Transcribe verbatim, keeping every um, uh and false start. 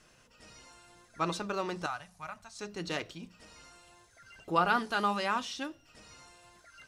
Vanno sempre ad aumentare. quarantasette Jackie, quarantanove Ash,